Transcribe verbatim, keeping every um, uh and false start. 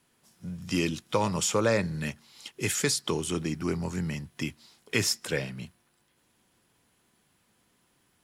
del tono solenne e festoso dei due movimenti estremi.